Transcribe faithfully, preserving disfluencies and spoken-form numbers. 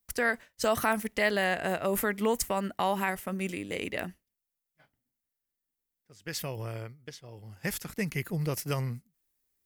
dochter zal gaan vertellen uh, over het lot van al haar familieleden. Dat is best wel, uh, best wel heftig, denk ik, omdat dan